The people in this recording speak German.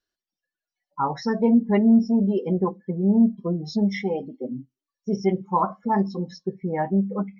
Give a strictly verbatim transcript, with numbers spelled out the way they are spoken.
Außerdem können sie die endokrinen Drüsen schädigen. Sie sind fortpflanzungsgefährdend und